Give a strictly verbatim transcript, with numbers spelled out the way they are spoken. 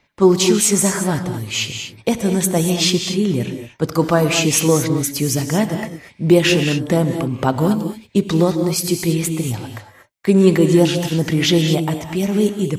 получился захватывающий. Это настоящий триллер, подкупающий сложностью загадок, бешеным темпом погонь и плотностью перестрелок. Книга держит в напряжении от первой и до